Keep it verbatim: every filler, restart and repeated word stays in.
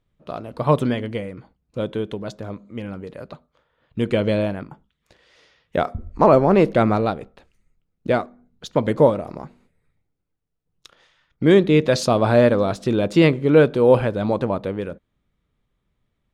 How to make a game. Löytyy YouTubesta ihan miljoona videota. Nykyään vielä enemmän. Ja mä aloin vaan niitä käymään lävitse. Ja sit mä opin koodaamaan. Myynti itsessään on vähän erilaista silleen, että siihenkin löytyy ohjeita ja motivaatiovideot.